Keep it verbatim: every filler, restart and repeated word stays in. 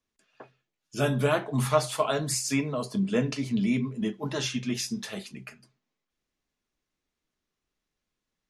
Sein Werk umfasst vor allem Szenen aus dem ländlichen Leben in den unterschiedlichsten Techniken.